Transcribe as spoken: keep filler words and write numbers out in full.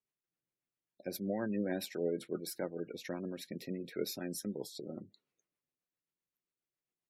As more new asteroids were discovered, astronomers continued to assign symbols to them.